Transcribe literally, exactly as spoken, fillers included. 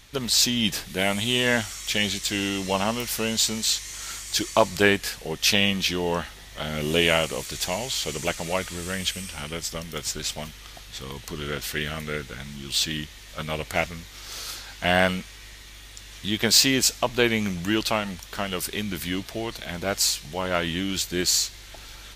Random seed down here, change it to one hundred for instance, to update or change your uh, layout of the tiles. So the black and white rearrangement, how that's done, that's this one. So put it at three hundred and you'll see another pattern. And you can see it's updating in real time kind of in the viewport, and that's why I use this